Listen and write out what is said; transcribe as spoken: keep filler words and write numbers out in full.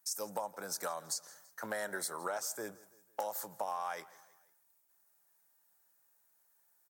still bumping his gums. Commanders arrested, off a bye.